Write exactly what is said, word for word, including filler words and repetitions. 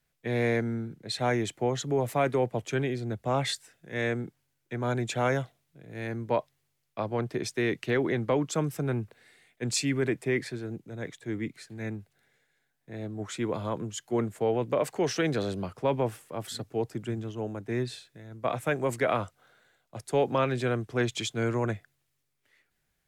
um, as high as possible. I've had opportunities in the past um, to manage higher, um, but I wanted to stay at Kelty and build something and, and see where it takes us in the next two weeks, and then um, we'll see what happens going forward. But of course Rangers is my club. I've, I've supported Rangers all my days, um, but I think we've got a, a top manager in place just now, Ronnie.